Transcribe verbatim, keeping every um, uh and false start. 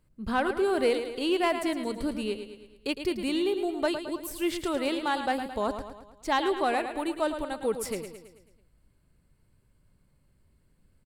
ভারতীয় রেল এই রাজ্যের মধ্য দিয়ে একটি দিল্লি মুম্বাই উৎসৃষ্ট রেল মালবাহী পথ চালু করার পরিকল্পনা করছে।